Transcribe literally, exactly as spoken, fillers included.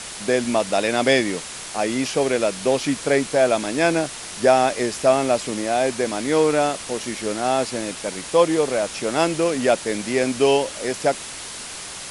del Magdalena Medio. Ahí sobre las dos y treinta de la mañana ya estaban las unidades de maniobra posicionadas en el territorio, reaccionando y atendiendo este